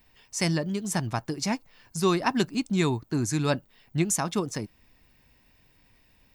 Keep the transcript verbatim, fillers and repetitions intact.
xen lẫn những dằn vặt tự trách, rồi áp lực ít nhiều từ dư luận, những xáo trộn xảy